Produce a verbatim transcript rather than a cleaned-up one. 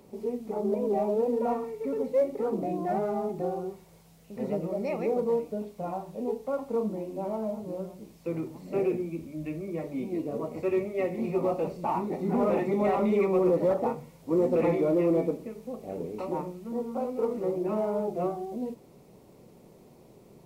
Caminhando, eu estou caminhando. Eu vou testar, eu estou caminhando. Solo, solo le mie amiche, solo le mie amiche può testare. Solo le mie amiche può testare. Una traduzione, una traduzione.